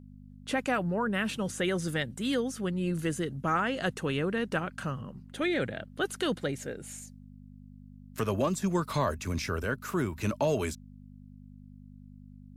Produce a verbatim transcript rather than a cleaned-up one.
Check out more national sales event deals when you visit buy a toyota dot com. Toyota, let's go places. For the ones who work hard to ensure their crew can always